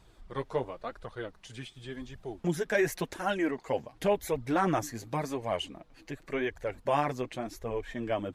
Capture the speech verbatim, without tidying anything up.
rockowa, tak? Trochę jak trzydzieści dziewięć i pół. Muzyka jest totalnie rockowa. To, co dla nas jest bardzo ważne w tych projektach, bardzo często sięgamy